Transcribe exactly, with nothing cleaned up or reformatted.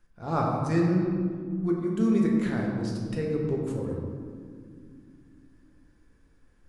Ah, then would you do me the kindness to take a book for him?